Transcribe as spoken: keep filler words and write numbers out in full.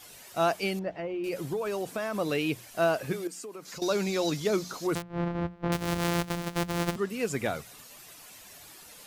uh, in a royal family uh, whose sort of colonial yoke was one hundred years ago.